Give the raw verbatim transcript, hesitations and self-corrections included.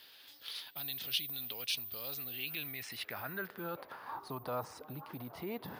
an den verschiedenen deutschen Börsen regelmäßig gehandelt wird, sodass Liquidität